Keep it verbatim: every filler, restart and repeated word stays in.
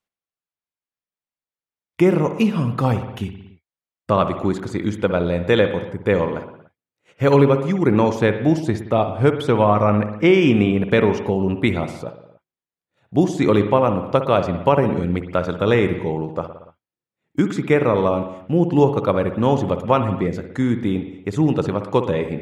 Kerro ihan kaikki, Taavi kuiskasi ystävälleen teleporttiteolle. He olivat juuri nousseet bussista Höpsövaaran ei-niin peruskoulun pihassa. Bussi oli palannut takaisin parin yön mittaiselta leirikoululta. Yksi kerrallaan muut luokkakaverit nousivat vanhempiensa kyytiin ja suuntasivat koteihin.